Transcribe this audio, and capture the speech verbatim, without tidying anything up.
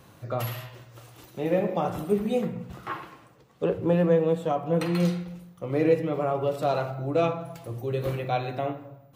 का मेरे बैग में पाँच रुपये भी हैं और मेरे बैग में शार्पनर भी है और मेरे इसमें भरा हुआ सारा कूड़ा, तो कूड़े को भी निकाल लेता हूँ।